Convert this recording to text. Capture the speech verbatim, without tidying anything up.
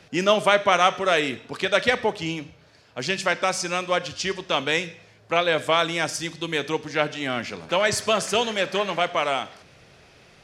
E não vai parar por aí, porque daqui a pouquinho a gente vai estar assinando o aditivo também para levar a linha cinco do metrô para o Jardim Ângela. Então a expansão no metrô não vai parar.